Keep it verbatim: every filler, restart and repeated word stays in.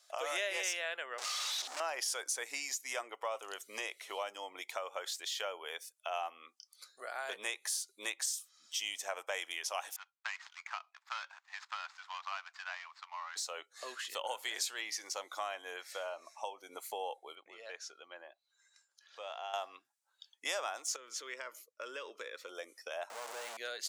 But right, yeah, yes. yeah, yeah, I know Rob. Nice. So, so he's the younger brother of Nick, who I normally co-host this show with. Um, right. But Nick's Nick's due to have a baby, as I've basically cut his first as well as either today or tomorrow. So oh, shit, for obvious okay. reasons, I'm kind of um, holding the fort with with yeah. this at the minute. But um, yeah, man. So so we have a little bit of a link there. Well, there you go. It's